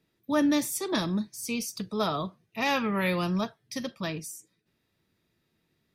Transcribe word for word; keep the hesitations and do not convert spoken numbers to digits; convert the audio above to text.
When the simum ceased to blow, everyone looked to the place.